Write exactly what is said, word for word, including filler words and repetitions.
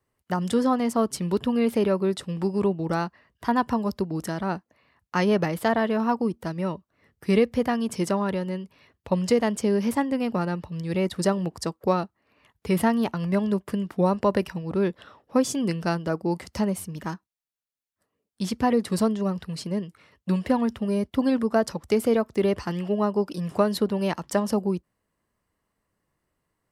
남조선에서 진보통일 세력을 종북으로 몰아 탄압한 것도 모자라 아예 말살하려 하고 있다며 괴뢰패당이 제정하려는 범죄단체의 해산 등에 관한 법률의 조작 목적과 대상이 악명 높은 보안법의 경우를 훨씬 능가한다고 규탄했습니다. 이십팔일 조선중앙통신은 논평을 통해 통일부가 적대 세력들의 반공화국 인권소동에 앞장서고 있다.